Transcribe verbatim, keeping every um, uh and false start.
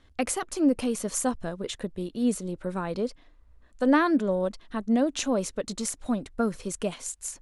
Excepting the case of supper, which could be easily provided, the landlord had no choice but to disappoint both his guests.